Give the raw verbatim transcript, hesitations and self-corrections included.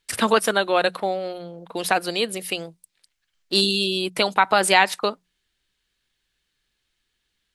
que estão acontecendo agora com, com os Estados Unidos, enfim. E tem um Papa asiático.